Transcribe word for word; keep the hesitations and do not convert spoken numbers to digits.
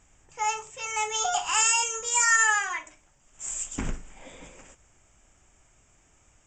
Infinity and beyond.